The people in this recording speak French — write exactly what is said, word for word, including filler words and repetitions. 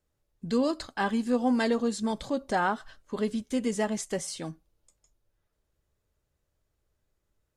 D'autres arriveront malheureusement trop tard pour éviter des arrestations.